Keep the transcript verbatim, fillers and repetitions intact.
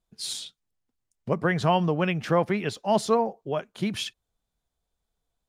It's what brings home the winning trophy is also what keeps